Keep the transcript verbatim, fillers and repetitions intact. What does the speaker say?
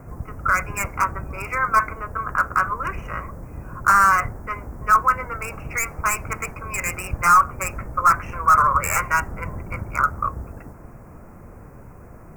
describing it as a major mechanism of evolution, uh, then no one in the mainstream scientific community now takes selection literally, and that's in, in air quotes.